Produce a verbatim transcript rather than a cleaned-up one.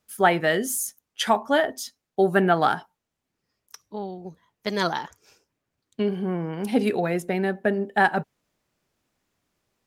flavors, chocolate or vanilla? Oh, vanilla. Mm-hmm. Have you always been a, a